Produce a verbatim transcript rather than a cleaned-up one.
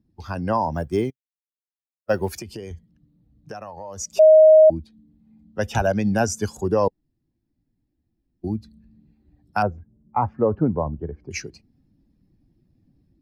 یوحنا آمده و گفته که در آغاز بود و کلمه نزد خدا بود، از افلاطون وام گرفته شدیم.